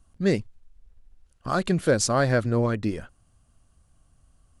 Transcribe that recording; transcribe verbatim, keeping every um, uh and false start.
Me. I confess I have no idea.